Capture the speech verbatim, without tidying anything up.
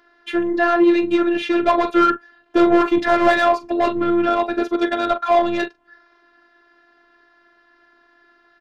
Turning down even giving a shit about what their their working title right now is. Blood Moon. I don't think that's what they're gonna end up calling it.